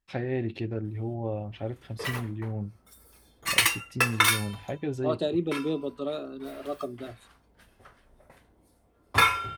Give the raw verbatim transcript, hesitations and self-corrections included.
خيالي كده اللي هو مش عارف خمسين مليون أو ستين مليون حاجة اه زي كده. تقريبا بيقبض را- الرقم ده.